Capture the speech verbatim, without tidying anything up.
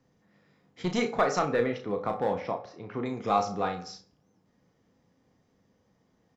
He did quite some damage to a couple of shops, including glass blinds.